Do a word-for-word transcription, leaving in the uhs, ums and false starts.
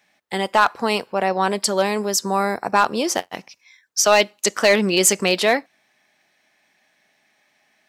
And at that point, what I wanted to learn was more about music. So I declared a music major.